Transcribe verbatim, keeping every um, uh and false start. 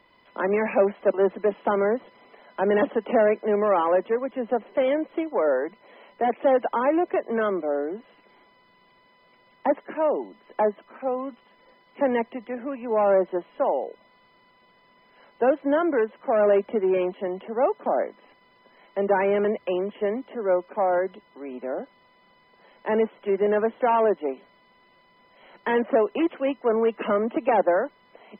I'm your host, Elizabeth Summers. I'm an esoteric numerologist, which is a fancy word that says I look at numbers as codes, as codes connected to who you are as a soul. Those numbers correlate to the ancient tarot cards, and I am an ancient tarot card reader and a student of astrology. And so each week when we come together,